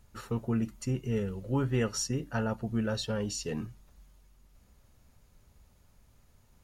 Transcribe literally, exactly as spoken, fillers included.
Le fonds collecté est reversé à la population haïtienne.